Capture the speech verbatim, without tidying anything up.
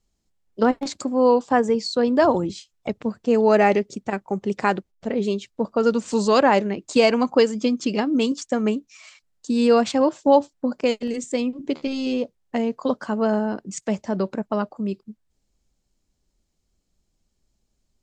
Eu acho que eu vou fazer isso ainda hoje. É porque o horário aqui tá complicado pra gente por causa do fuso horário, né? Que era uma coisa de antigamente também, que eu achava fofo, porque ele sempre eh, colocava despertador pra falar comigo.